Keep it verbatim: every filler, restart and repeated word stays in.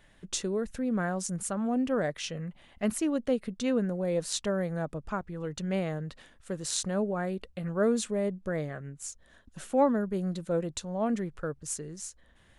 two or three miles in some one direction and see what they could do in the way of stirring up a popular demand for the Snow White and Rose Red brands, the former being devoted to laundry purposes,